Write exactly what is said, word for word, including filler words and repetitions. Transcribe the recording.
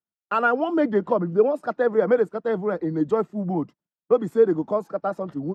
And I won't make the come. If they want scatter everywhere, make they scatter everywhere in a joyful mode. Don't be say they go cause scatter something.